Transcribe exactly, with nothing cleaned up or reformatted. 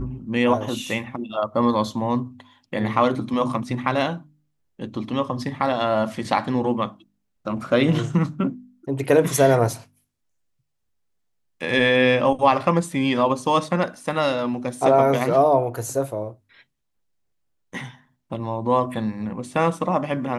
مية وواحد وتسعين ماشي. حلقة كامل عثمان، يعني مم. حوالي تلتمية وخمسين حلقة. ال تلتمية وخمسين حلقة في ساعتين وربع، انت متخيل؟ مم. انت بتتكلم في سنة مثلا؟ آه، هو على خمس سنين، اه بس هو سنة سنة مكثفة انا ز- فعلا. اه مكثفة اه. فالموضوع كان، بس أنا الصراحة بحب